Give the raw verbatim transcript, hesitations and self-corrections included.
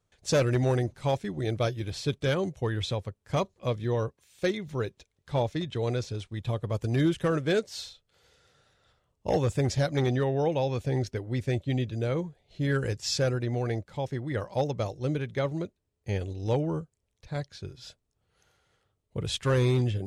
Saturday Morning Coffee, we invite you to sit down, pour yourself a cup of your favorite coffee. Join us as we talk about the news, current events, all the things happening in your world, all the things that we think you need to know. Here at Saturday Morning Coffee, we are all about limited government and lower taxes. What a strange and